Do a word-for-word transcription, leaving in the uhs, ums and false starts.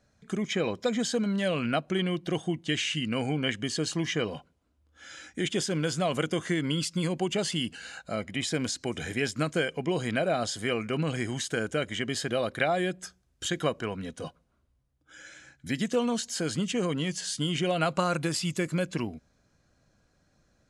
kručelo, takže jsem měl na plynu trochu těžší nohu, než by se slušelo. Ještě jsem neznal vrtochy místního počasí a když jsem spod hvězdnaté oblohy naráz vjel do mlhy husté tak, že by se dala krájet, překvapilo mě to. Viditelnost se z ničeho nic snížila na pár desítek metrů.